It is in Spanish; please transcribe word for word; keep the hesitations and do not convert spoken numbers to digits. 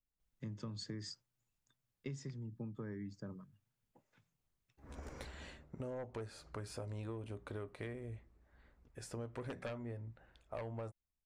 Entonces, ese es mi punto de vista, hermano. No, pues, pues amigo, yo creo que esto me pone también aún más